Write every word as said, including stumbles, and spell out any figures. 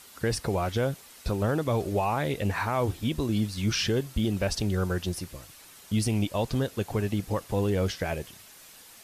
Chris Kawaja, to learn about why and how he believes you should be investing your emergency fund using the Ultimate Liquidity Portfolio strategy.